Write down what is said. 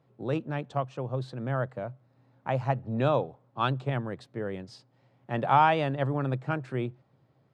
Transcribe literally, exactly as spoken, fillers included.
late-night talk show hosts in America. I had no on-camera experience, and I and everyone in the country